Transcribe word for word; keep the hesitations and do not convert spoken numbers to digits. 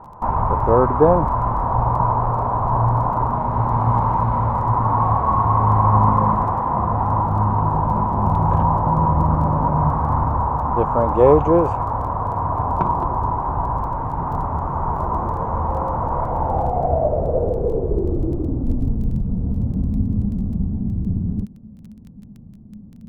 The third bin. Different gauges.